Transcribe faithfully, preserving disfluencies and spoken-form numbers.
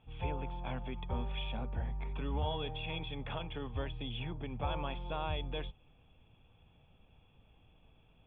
Felix Arvid of Schallberg. Through all the change and controversy, you've been by my side. There's